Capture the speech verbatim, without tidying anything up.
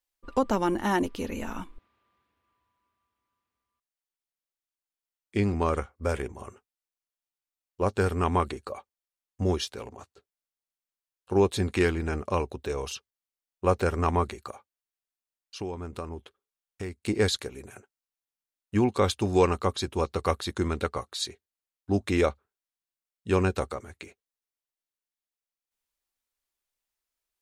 Otavan äänikirjaa. Ingmar Bergman. Laterna Magica. Muistelmat. Ruotsinkielinen alkuteos. Laterna Magica. Suomentanut Heikki Eskelinen. Julkaistu vuonna kaksituhattakaksikymmentäkaksi. Lukija Jone Takamäki.